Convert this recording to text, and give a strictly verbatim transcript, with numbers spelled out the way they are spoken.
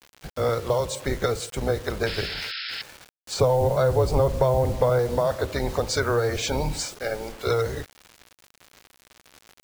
uh, loudspeakers to make a living. So I was not bound by marketing considerations, and uh,